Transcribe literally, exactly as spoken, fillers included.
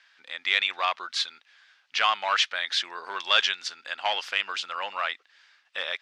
and Danny Roberts and John Marshbanks, who are, who are legends and, and Hall of Famers in their own right at